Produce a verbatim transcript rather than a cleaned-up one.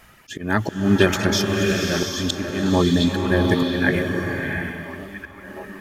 Funcionà com un dels ressorts del llavors incipient moviment obrer de Copenhaguen.